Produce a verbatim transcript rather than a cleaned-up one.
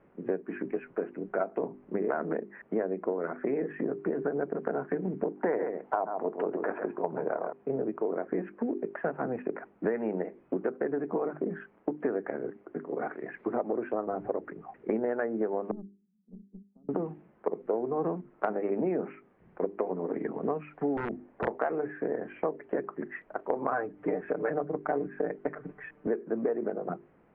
πίσω και σου πέφτουν κάτω. Μιλάμε για δικογραφίες οι οποίες δεν έπρεπε να φύγουν ποτέ από το δικαστικό μέγαρο. Είναι δικογραφίες που εξαφανίστηκαν. Δεν είναι ούτε πέντε δικογραφίες, ούτε δέκα δικογραφίες που θα μπορούσαν να είναι ανθρώπινο. Είναι ένα γεγονός πρωτόγνωρο, πανελληνίως πρωτόγνωρο γεγονός που προκάλεσε σοκ και έκπληξη. Ακόμα και σε μένα προκάλεσε έκπληξη. Δεν, δεν περίμενα να